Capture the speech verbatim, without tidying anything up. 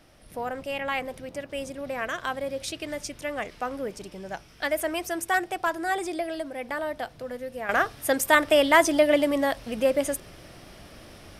Forum Kerala എന്ന Twitter പേജിലൂടെയാണ് അവരെ രക്ഷിക്കുന്ന ചിത്രങ്ങൾ പങ്കുവച്ചിരിക്കുന്നത്. അതേസമയം സംസ്ഥാനത്തെ പതിനാല് ജില്ലകളിലും റെഡ് അലർട്ട് തുടരുകയാണ്. സംസ്ഥാനത്തെ എല്ലാ ജില്ലകളിലും ഇന്ന് വിദ്യാഭ്യാസ